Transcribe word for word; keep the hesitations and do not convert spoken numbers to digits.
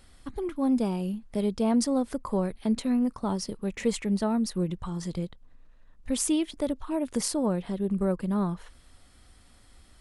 It happened one day that a damsel of the court, entering the closet where Tristram's arms were deposited, perceived that a part of the sword had been broken off.